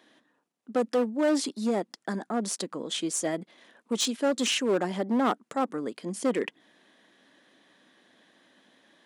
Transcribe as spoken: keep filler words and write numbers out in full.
But there was yet an obstacle, she said, which she felt assured I had not properly considered.